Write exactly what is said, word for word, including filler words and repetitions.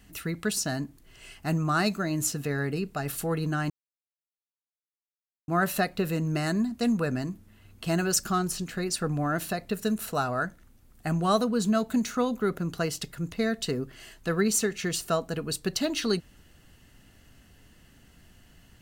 three percent, and migraine severity by forty-nine percent. More effective in men than women, cannabis concentrates were more effective than flower, and while there was no control group in place to compare to, the researchers felt that it was potentially